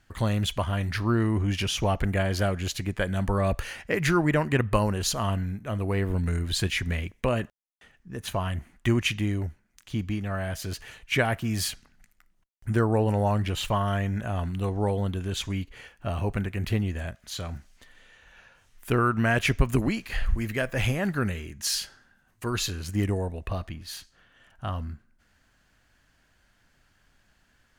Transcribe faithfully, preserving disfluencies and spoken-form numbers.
claims behind Drew, who's just swapping guys out just to get that number up. Hey, Drew, we don't get a bonus on, on the waiver moves that you make, but it's fine. Do what you do. Keep beating our asses. Jockeys, they're rolling along just fine. Um, they'll roll into this week, uh, hoping to continue that. So, third matchup of the week, we've got the Hand Grenades versus the Adorable Puppies. Um,